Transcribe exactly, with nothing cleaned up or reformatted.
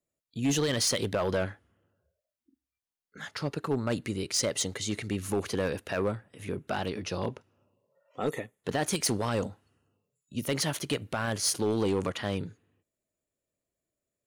usually in a city builder, Tropical might be the exception because you can be voted out of power if you're bad at your job. Okay. But that takes a while. You things have to get bad slowly over time.